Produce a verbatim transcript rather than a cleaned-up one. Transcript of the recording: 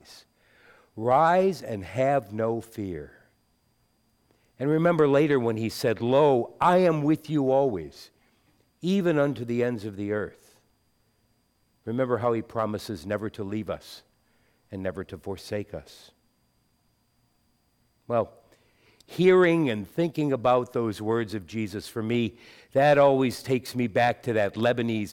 Rise and have no fear. And remember later when he said, Lo, I am with you always, even unto the ends of the earth. Remember how he promises never to leave us and never to forsake us. Well, hearing and thinking about those words of Jesus, for me, that always takes me back to that Lebanese